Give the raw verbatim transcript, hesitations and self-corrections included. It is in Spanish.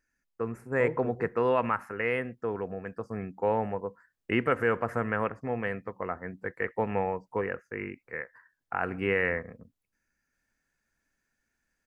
Entonces, Ok. como que todo va más lento, los momentos son incómodos y prefiero pasar mejores momentos con la gente que conozco y así que alguien